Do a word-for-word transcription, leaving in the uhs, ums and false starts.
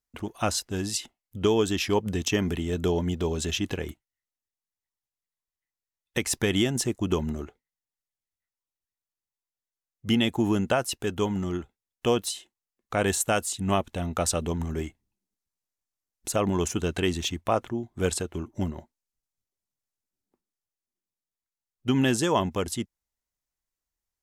pentru astăzi, douăzeci și opt decembrie două mii douăzeci și trei. Experiențe cu Domnul. Binecuvântați pe Domnul toți care stați noaptea în casa Domnului. Psalmul o sută treizeci și patru, versetul unu. Dumnezeu a împărțit